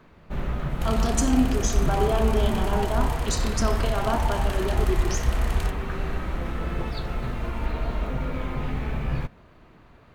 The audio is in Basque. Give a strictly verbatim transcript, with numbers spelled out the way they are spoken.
Hautatzen dituzun baliabideen arabera, hizkuntza aukera bat baino gehiago dituzu.